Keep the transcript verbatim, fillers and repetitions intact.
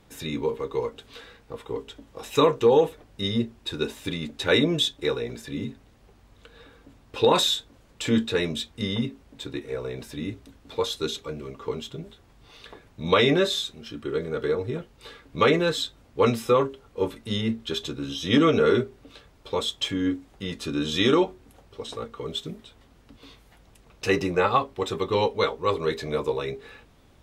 three, what have I got? I've got a third of e to the three times ln three plus two times e to the ln three plus this unknown constant minus, I should be ringing a bell here, minus one third of e just to the zero now plus two e to the zero plus that constant. Tidying that up, what have I got? Well, rather than writing the other line,